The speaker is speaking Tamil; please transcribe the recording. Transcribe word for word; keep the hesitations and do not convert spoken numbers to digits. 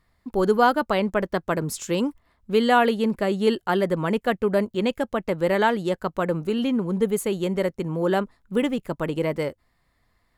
பொதுவாக பயன்படுத்தப்படும் ஸ்ட்ரிங், வில்லாளியின் கையில் அல்லது மணிக்கட்டுடன் இணைக்கப்பட்ட விரலால் இயக்கப்படும் வில்லின் உந்துவிசை இயந்திரத்தின் மூலம் விடுவிக்கப்படுகிறது.